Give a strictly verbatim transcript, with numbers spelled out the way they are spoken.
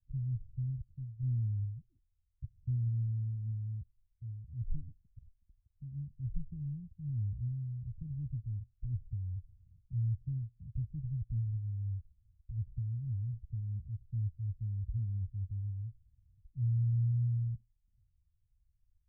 tive a sorte de ser, né, ofi oficialmente, não, não quero dizer tipo, pelo Estado, uh, ser, ter sido batido pelo Estado, né, porque é que começa a ser realmente batido, né. Uh,